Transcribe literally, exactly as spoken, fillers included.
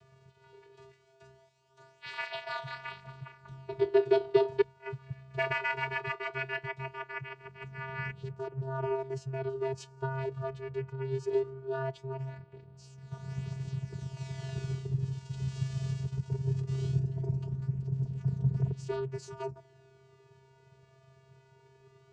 Water is pretty much five hundred degrees in large water. So this is